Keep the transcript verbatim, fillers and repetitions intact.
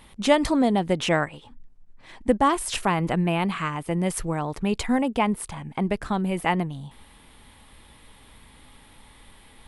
Gentlemen of the jury, the best friend a man has in this world may turn against him and become his enemy.